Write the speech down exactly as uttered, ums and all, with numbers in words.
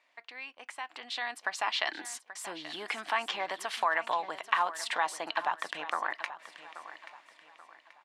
Accept insurance for sessions, so you can find care that's affordable without stressing about the paperwork.